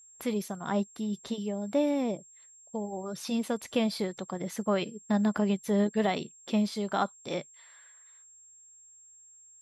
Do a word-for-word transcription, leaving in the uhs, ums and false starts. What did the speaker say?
つりその アイティー 企業で、こう、新卒研修とかですごいななかげつぐらい研修があって、